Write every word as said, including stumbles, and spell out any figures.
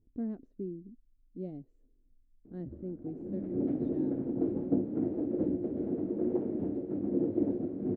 Perhaps we, yes, I think we certainly shall.